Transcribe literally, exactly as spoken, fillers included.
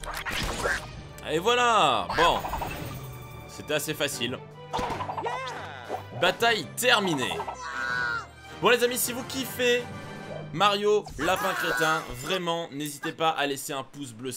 Et voilà. Bon. C'était assez facile. Bataille terminée. Bon les amis, si vous kiffez Mario Lapin Crétin, vraiment n'hésitez pas à laisser un pouce bleu